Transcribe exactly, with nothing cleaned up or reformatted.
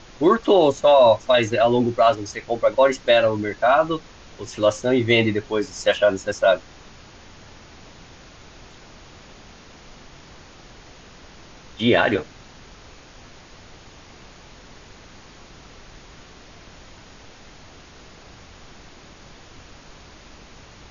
curto ou só faz a longo prazo? Você compra agora, espera no mercado, oscilação e vende depois se achar necessário? Diário?